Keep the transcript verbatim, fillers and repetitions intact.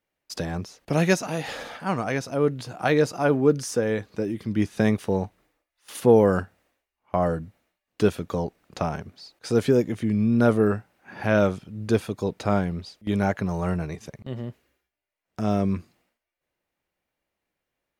stance. But I guess I, I don't know. I guess I would, I guess I would say that you can be thankful for hard, difficult times. Because I feel like if you never have difficult times, you're not going to learn anything. Mm-hmm. Um,